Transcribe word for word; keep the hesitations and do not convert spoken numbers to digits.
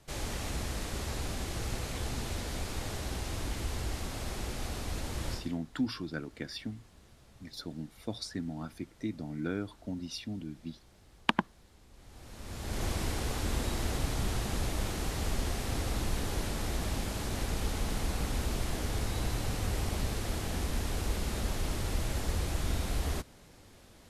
Si l'on touche aux allocations, ils seront forcément affectés dans leurs conditions de vie.